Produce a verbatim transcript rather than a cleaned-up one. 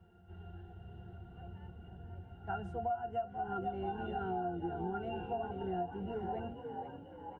कल सुबह जब हमने मॉर्निंग को हमने टीवी ओपन